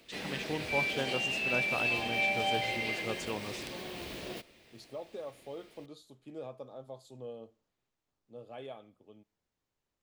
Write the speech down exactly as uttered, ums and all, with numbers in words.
Ich kann mir schon vorstellen, dass es vielleicht bei einigen Menschen tatsächlich die Motivation ist. Ich glaube, der Erfolg von Dystopine hat dann einfach so eine, eine Reihe an Gründen.